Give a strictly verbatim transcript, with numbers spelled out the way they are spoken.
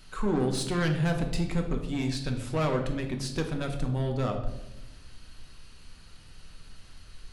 Cool. Stir in half a teacup of yeast and flour to make it stiff enough to mold up.